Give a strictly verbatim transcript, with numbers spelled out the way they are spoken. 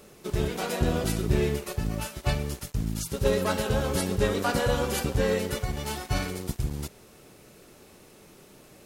Estudei maneirão, estudei. Estudei maneirão, estudei maneirão, estudei.